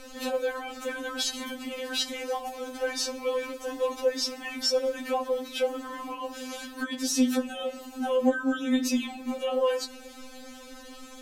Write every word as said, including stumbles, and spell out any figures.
Great to see from them. Now we're a really good team with that lies.